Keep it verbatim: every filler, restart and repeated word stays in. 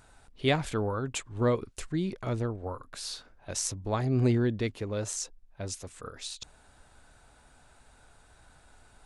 He afterwards wrote three other works, as sublimely ridiculous as the first.